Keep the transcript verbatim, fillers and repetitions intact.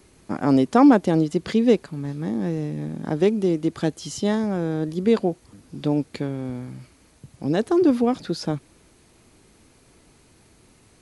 En étant maternité privée quand même, hein, euh, avec des, des praticiens euh, libéraux. Donc euh, on attend de voir tout ça.